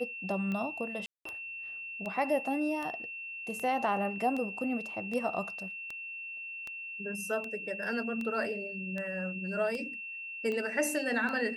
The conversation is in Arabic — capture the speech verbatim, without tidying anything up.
ضامناه كل شهر، وحاجة تانية تساعد على الجنب بتكوني بتحبيها اكتر. بالظبط كده، انا برضو رايي من من رايك، لان بحس ان العمل